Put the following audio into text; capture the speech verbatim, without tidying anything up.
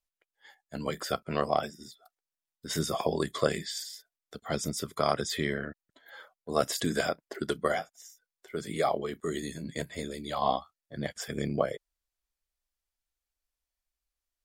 and wakes up and realizes, this is a holy place. The presence of God is here. Well, let's do that through the breath, through the Yahweh breathing, inhaling Yah and exhaling Wei.